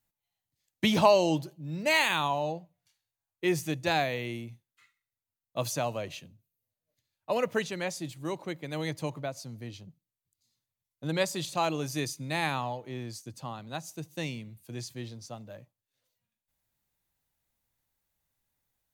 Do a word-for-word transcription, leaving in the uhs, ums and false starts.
Behold, now is the day of salvation. I want to preach a message real quick, and then we're going to talk about some vision. And the message title is this: Now is the time. And that's the theme for this Vision Sunday.